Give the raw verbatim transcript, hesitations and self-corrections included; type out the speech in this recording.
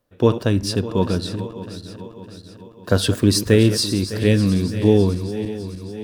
potajice pogazili. Kad su Filistejci krenuli u boj,